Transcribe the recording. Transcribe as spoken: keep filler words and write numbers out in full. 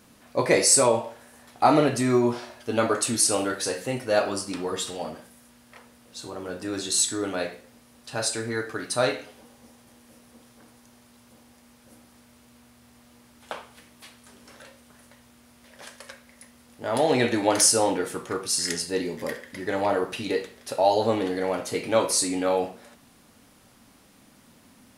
Okay, so I'm going to do the number two cylinder because I think that was the worst one. So what I'm going to do is just screw in my tester here pretty tight. Now I'm only going to do one cylinder for purposes of this video, but you're going to want to repeat it to all of them, and you're going to want to take notes so you know